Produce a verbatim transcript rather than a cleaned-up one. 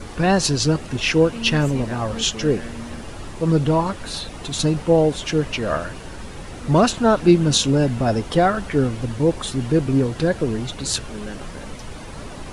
passes up the short channel of our street, from the docks to Saint Paul's churchyard, must not be misled by the character of the books the bibliothecaries display.